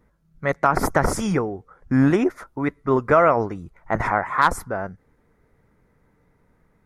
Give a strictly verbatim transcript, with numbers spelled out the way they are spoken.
Metastasio lived with Bulgarelli and her husband.